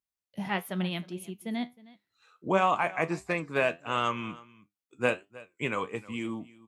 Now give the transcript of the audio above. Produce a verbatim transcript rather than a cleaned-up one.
has so many empty seats in it? Well, I, I just think that um, that you know if you